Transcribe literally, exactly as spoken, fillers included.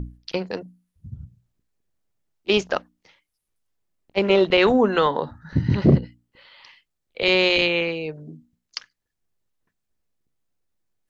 Entonces, listo. En el de uno, eh,